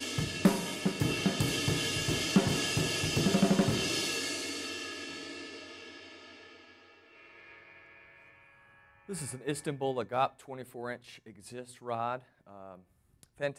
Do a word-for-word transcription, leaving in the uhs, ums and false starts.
This is an Istanbul Agop twenty-four inch Exist rod. Um, fantastic.